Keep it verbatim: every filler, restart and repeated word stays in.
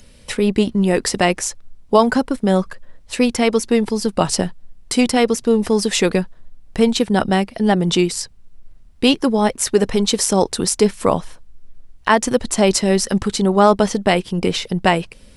three beaten yolks of eggs, one cup of milk, three tablespoonfuls of butter, two tablespoonfuls of sugar, pinch of nutmeg and lemon juice. Beat the whites with a pinch of salt to a stiff froth. Add to the potatoes and put in a well-buttered baking dish and bake.